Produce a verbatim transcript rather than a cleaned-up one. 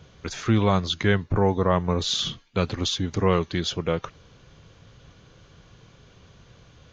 with freelance game programmers that received royalties for their